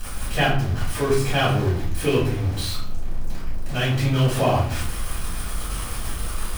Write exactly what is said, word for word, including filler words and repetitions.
Captain, First Cavalry, Philippines, nineteen oh five.